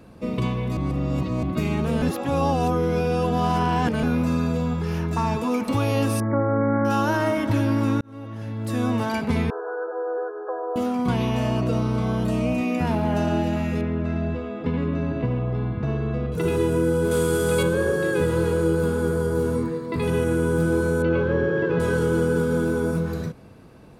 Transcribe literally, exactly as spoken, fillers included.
In a explorer, I knew I would whisper I do to my beautiful ebony eyes.